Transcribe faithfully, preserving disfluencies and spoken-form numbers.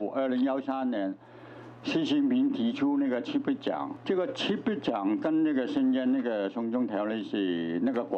二零一三年，习近平提出那个七不讲，这个七不讲跟那个新疆那个送中条例是那个。